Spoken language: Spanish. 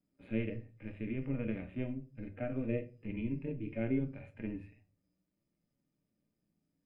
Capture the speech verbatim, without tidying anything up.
Buenos Aires recibió por delegación el cargo de teniente vicario castrense.